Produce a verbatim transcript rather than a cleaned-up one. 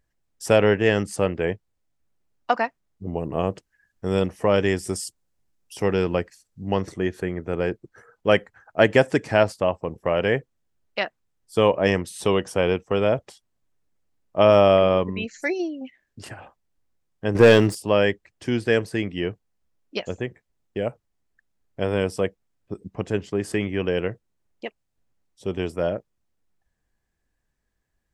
Saturday and Sunday. Okay. And whatnot. And then Friday is this sort of like monthly thing that I like. I get the cast off on Friday. Yeah. So I am so excited for that. Um, be free. Yeah. And then it's like Tuesday I'm seeing you. Yes. I think. Yeah. And then it's like potentially seeing you later. Yep. So there's that.